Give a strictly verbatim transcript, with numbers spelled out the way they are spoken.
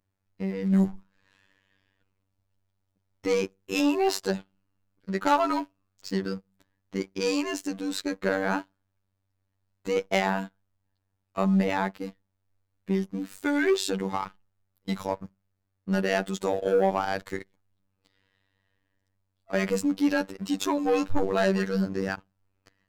øh, nu. Det eneste, det kommer nu, tippet. Det eneste, du skal gøre, det er at mærke, hvilken følelse du har i kroppen, når det er, at du står og overvejer et køb. Og jeg kan sådan give dig de to modpoler i virkeligheden, det her.